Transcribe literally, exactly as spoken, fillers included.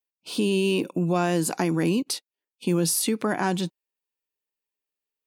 He was irate. He was super agitated.